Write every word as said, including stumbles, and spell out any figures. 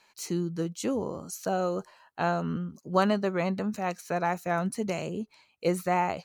to the jewel. So um, one of the random facts that I found today is that